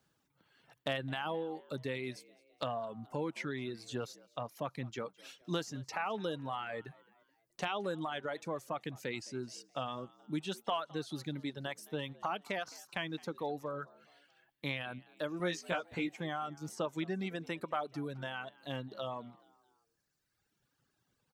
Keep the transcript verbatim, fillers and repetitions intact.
And nowadays, um, poetry is just a fucking joke. Listen, Tao Lin lied. Tao Lin lied right to our fucking faces. Uh, we just thought this was going to be the next thing. Podcasts kind of took over, and everybody's got Patreons and stuff. We didn't even think about doing that. And um,